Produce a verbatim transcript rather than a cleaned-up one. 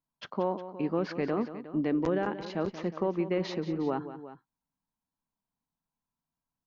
Asko igoz gero, denbora xahutzeko bide segurua.